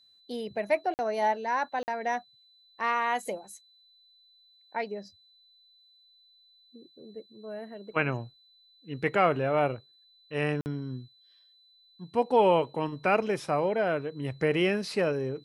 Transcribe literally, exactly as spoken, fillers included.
Y perfecto, le voy a dar la palabra a Sebas. Ay, Dios. Voy a dejar de... Bueno, impecable. A ver, en... un poco contarles ahora mi experiencia de,